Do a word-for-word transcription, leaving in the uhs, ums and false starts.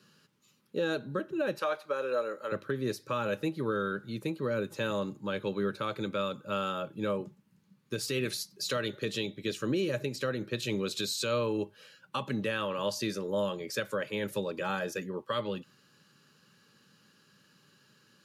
Yeah, Britton and I talked about it on a, on a previous pod. I think you were you think you were out of town, Michael. We were talking about uh, you know the state of starting pitching, because for me, I think starting pitching was just so up and down all season long, except for a handful of guys that you were probably